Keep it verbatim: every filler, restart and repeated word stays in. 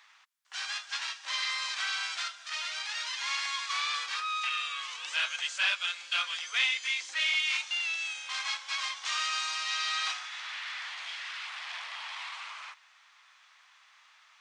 seventy-seven W A B C.